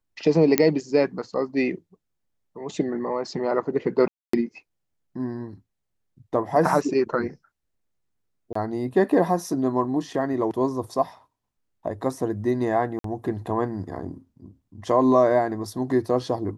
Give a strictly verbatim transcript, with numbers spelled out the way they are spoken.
مش لازم اللي جاي بالذات، بس قصدي في موسم من المواسم، يعني لو فضل في الدوري الانجليزي. مم. طب انت حاسس، حاسس ايه طيب؟ يعني كده كده حاسس ان مرموش يعني لو توظف صح هيكسر الدنيا يعني، وممكن كمان يعني ان شاء الله يعني، بس ممكن يترشح